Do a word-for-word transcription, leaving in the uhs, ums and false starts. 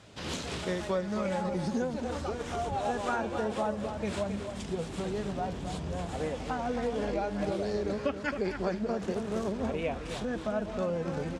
Que cuando la niña reparte, cuando, que cuando yo soy el Batman, alegre bandolero, que cuando te robo, reparto el